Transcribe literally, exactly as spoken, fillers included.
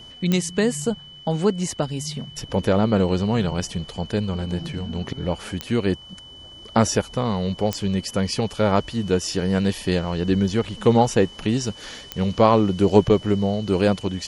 une espèce en voie de disparition. Ces panthères-là, malheureusement, il en reste une trentaine dans la nature. Donc leur futur est incertain. On pense à une extinction très rapide si rien n'est fait. Alors il y a des mesures qui commencent à être prises et on parle de repeuplement, de réintroduction.